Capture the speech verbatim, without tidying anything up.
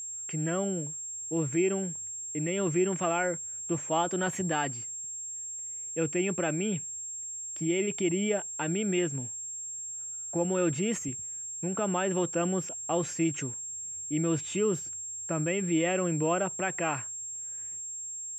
que não ouviram e nem ouviram falar do fato na cidade. Eu tenho para mim que ele queria a mim mesmo. Como eu disse, nunca mais voltamos ao sítio, e meus tios também vieram embora para cá.